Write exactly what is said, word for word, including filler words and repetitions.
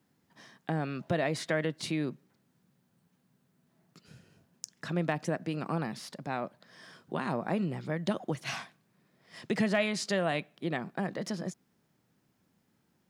Um, but I started to, coming back to that, being honest about, wow, I never dealt with that. Because I used to like, you know, uh, it doesn't,